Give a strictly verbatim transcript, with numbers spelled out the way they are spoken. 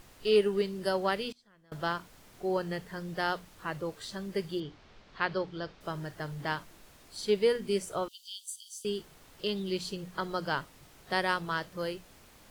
ꯑꯦꯔꯋꯤꯟꯒ ꯋꯥꯔꯤ ꯁꯥꯅꯕ ꯀꯣꯟꯅꯊꯪꯗ ꯐꯥꯗꯣꯛꯁꯪꯗꯒꯤ ꯊꯥꯗꯣꯛꯂꯛꯄ ꯃꯇꯝꯗ ꯁꯤꯚꯤꯜ ꯗꯤꯁꯑꯣꯕꯤꯗꯤꯌꯦꯟꯁ ꯑꯁꯤ ꯏꯪ ꯂꯤꯁꯤꯡ ꯑꯃꯒ ꯇꯔꯥꯃꯥꯊꯣꯢ